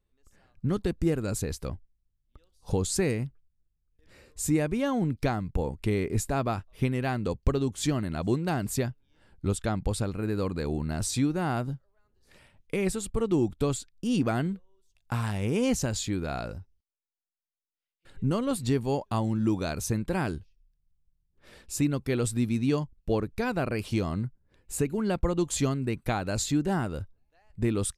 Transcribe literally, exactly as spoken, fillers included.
No te pierdas esto. José, si había un campo que estaba generando producción en abundancia, los campos alrededor de una ciudad, esos productos iban a esa ciudad. No los llevó a un lugar central, sino que los dividió por cada región según la producción de cada ciudad, de los